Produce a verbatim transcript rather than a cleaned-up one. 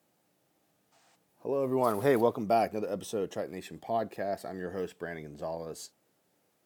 Hello, everyone. Hey, welcome back. Another episode of Triton Nation Podcast. I'm your host, Brandon Gonzalez.